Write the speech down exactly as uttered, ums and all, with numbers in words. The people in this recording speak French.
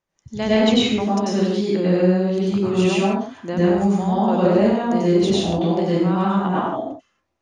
L'année suivante, elle vit euh, l'éclosion d'un mouvement rebelle des descendants des Noirs marrons.